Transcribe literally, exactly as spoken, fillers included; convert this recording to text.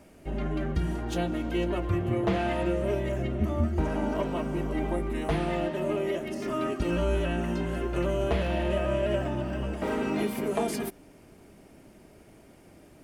Tryna get my people right, oh yeah. All my people working hard, oh yeah. Oh yeah, oh yeah, yeah, yeah. If you hustle